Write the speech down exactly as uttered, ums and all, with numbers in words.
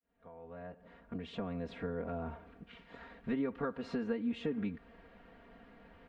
All that. I'm just showing this for uh, video purposes that you should be